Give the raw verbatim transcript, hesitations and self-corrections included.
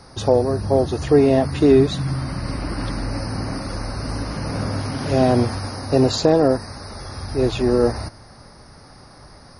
This holder holds a three amp fuse, and in the center is your